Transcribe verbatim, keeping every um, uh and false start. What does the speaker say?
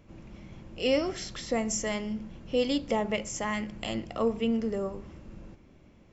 Earl's Swensens Harley Davidson and Owen